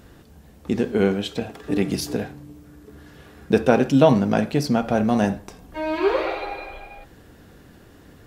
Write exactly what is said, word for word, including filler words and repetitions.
i det øverste registeret. Dette er et landemerke som er permanent.